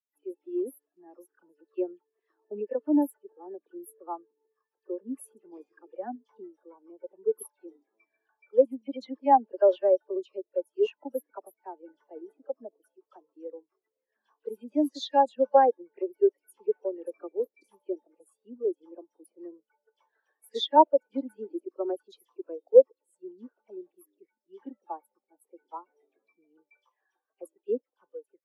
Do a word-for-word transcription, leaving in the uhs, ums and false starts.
Ликбез на русском языке. У микрофона Светлана Принцева. Вторник, седьмое декабря, и главное в этом выпуске. Лэдисбери Джулиан продолжает получать поддержку высокопоставленных политиков на пути в Канберру. Президент США Джо Байден проведет телефонный разговор с президентом России Владимиром Путиным. США подтвердили дипломатический бойкот зимних Олимпийских игр двадцать двадцать два в Пекине. А теперь об этих